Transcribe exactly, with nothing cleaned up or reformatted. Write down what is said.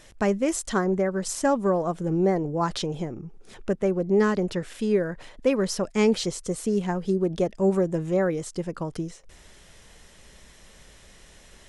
By this time there were several of the men watching him, but they would not interfere. They were so anxious to see how he would get over the various difficulties.